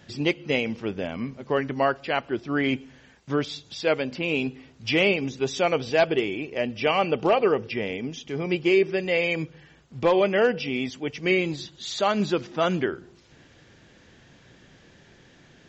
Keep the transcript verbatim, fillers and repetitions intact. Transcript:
His nickname for them, according to Mark chapter three, verse seventeen, James, the son of Zebedee, and John, the brother of James, to whom he gave the name Boanerges, which means sons of thunder.